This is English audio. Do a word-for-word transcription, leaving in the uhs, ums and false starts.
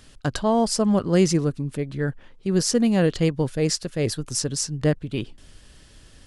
A tall, somewhat lazy-looking figure, he was sitting at a table face-to-face with the citizen deputy.